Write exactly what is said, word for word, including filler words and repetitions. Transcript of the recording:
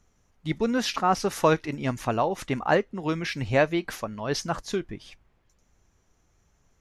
Die Bundesstraße folgt in ihrem Verlauf dem alten römischen Heerweg von Neuss nach Zülpich.